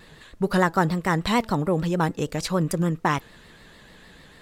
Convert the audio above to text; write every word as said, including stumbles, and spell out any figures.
บุคลากรทางการแพทย์ของโรงพยาบาลเอกชนจำนวนแปด